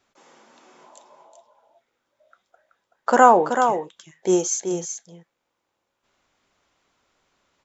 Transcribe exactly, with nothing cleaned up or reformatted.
караоке песни